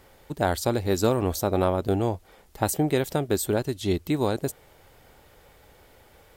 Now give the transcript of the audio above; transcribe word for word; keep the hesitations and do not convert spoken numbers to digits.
او در سال هزار و نهصد و نود و نه تصمیم گرفتن به صورت جدی وارد